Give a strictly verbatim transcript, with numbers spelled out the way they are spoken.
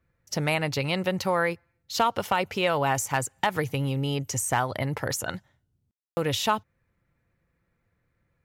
to managing inventory, Shopify P O S has everything you need to sell in person. Go to shop